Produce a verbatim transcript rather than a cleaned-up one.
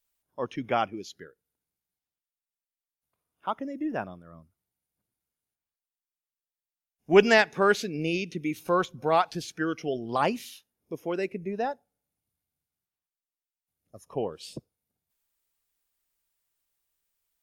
or to God who is Spirit. How can they do that on their own? Wouldn't that person need to be first brought to spiritual life before they could do that? Of course.